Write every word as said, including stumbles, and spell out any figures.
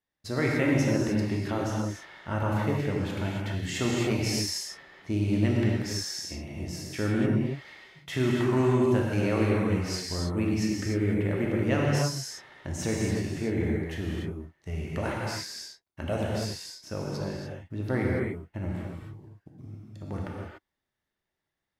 It's a very famous Olympics because Adolf Hitler was trying to showcase the Olympics in his Germany to prove that the Aryan race were really superior to everybody else and certainly superior to the blacks and others. So it was a, it was a very kind of